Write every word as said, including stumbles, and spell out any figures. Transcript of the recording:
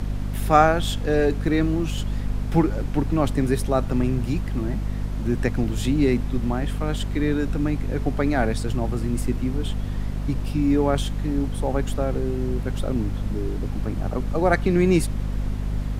faz uh, queremos, por, porque nós temos este lado também geek, não é? De tecnologia e tudo mais, faz querer também acompanhar estas novas iniciativas e que eu acho que o pessoal vai gostar, uh, vai gostar muito de, de acompanhar. Agora aqui no início